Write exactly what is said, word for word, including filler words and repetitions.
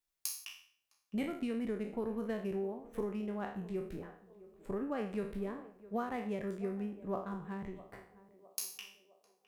Nĩ rũthiomi rũrĩkũ rũhũthagĩrũo bũrũri-inĩ wa Ethiopia? Bũrũri wa Ethiopia waragia rũthiomi rwa Amharic.